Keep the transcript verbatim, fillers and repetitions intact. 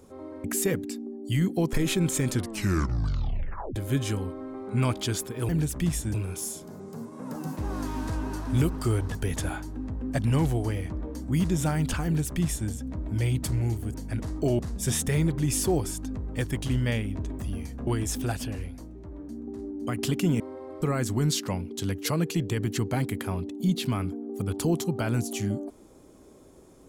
Accept you or patient-centered care. Individual, not just the illness pieces. Look good, better. At NovaWear, we design timeless pieces made to move with and all sustainably sourced, ethically made to you. Always flattering. By clicking it, authorize Winstrong to electronically debit your bank account each month for the total balance due.